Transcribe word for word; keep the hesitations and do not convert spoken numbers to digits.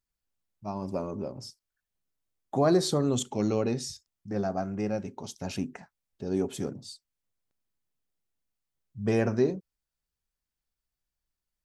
Vamos, vamos, vamos. ¿Cuáles son los colores de la bandera de Costa Rica? Te doy opciones. Verde,